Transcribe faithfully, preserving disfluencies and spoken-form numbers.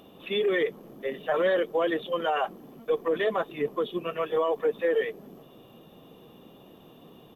sirve el saber cuáles son la, los problemas y después uno no le va a ofrecer